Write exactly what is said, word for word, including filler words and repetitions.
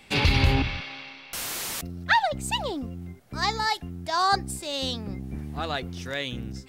I like singing. I like dancing. I like trains.